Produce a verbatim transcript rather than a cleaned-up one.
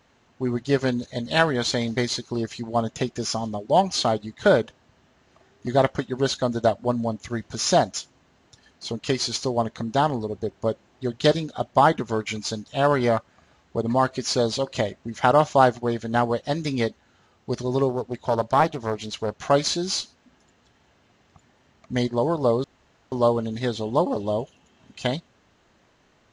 we were given an area saying basically if you want to take this on the long side, you could. You got to put your risk under that one hundred thirteen percent. So in case you still want to come down a little bit, but you're getting a buy divergence, an area where the market says, okay, we've had our five wave and now we're ending it with a little what we call a buy divergence where prices made lower lows, low, and then here's a lower low, okay?